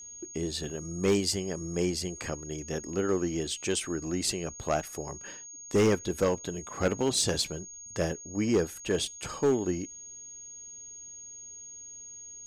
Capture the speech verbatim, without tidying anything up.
is an amazing, amazing company that literally is just releasing a platform. They have developed an incredible assessment that we have just totally